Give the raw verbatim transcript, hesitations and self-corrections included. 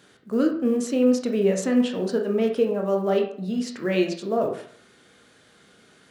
Gluten seems to be essential to the making of a light yeast-raised loaf.